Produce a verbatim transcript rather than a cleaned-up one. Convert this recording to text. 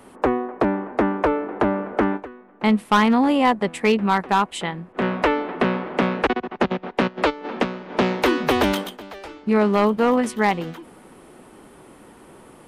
And finally add the trademark option. Your logo is ready.